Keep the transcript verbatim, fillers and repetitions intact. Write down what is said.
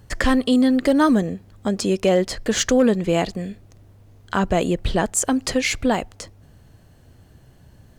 kann ihnen genommen und ihr Geld gestohlen werden, aber ihr Platz am Tisch bleibt.